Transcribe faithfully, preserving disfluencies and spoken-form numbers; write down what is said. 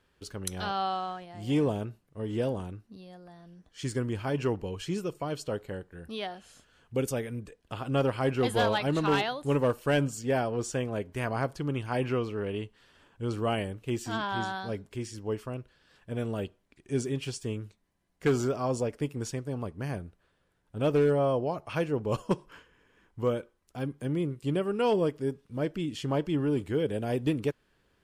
is coming out. Oh, yeah. Yelan, yeah. or Yelan. Yelan. She's going to be Hydro Bow. She's the five-star character. Yes. But it's like an, another Hydro is Bow. That like I remember child? One of our friends, yeah, was saying like, damn, I have too many Hydros already. It was Ryan, Casey's, uh, like Casey's boyfriend. And then like, it was interesting because I was like thinking the same thing. I'm like, man, another uh, what Hydro Bow. But I, I mean, you never know. Like, it might be, she might be really good. And I didn't get